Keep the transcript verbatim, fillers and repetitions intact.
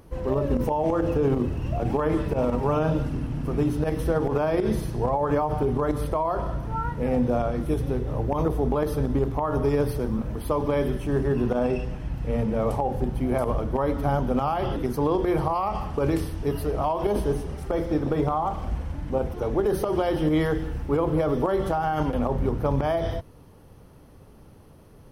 We're looking forward to a great uh, run for these next several days. We're already off to a great start, and uh, it's just a, a wonderful blessing to be a part of this, and we're so glad that you're here today, and uh, hope that you have a great time tonight. It's a little bit hot, but it's it's August. It's expected to be hot, but uh, we're just so glad you're here. We hope you have a great time, and hope you'll come back.